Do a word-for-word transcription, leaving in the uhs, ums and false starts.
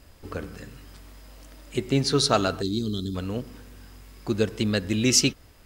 ਕਰਦੇ ਨੇ। ਇਹ तीन सौ साल ते भी उन्होंने मनु कुदरती मैं दिल्ली सी